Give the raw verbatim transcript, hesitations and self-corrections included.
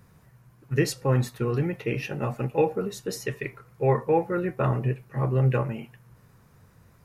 This points to a limitation of an overly specific or overly bounded problem domain.